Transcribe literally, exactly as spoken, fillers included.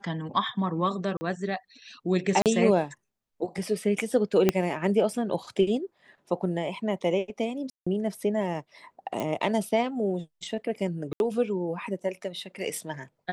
كانوا أحمر وأخضر وأزرق، والجاسوسات. أيوه، والجاسوسات لسه كنت هاقول لِك، أنا عندي أصلًا أختين، فكنا إحنا تلاتة يعني مسميين نفسنا آآ أنا سام ومش فاكرة كان جلوفر وواحدة تالتة مش فاكرة اسمها.